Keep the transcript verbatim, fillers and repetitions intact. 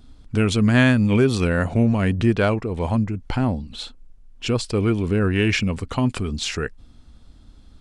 There's a man lives there whom I did out of a hundred pounds. Just a little variation of the confidence trick.